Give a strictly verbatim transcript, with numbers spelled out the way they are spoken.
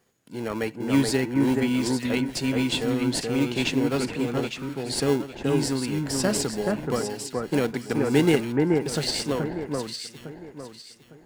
you know, make music, movies, T V shows, communication with other people so easily accessible. But, you know, the, the minute it starts to slow.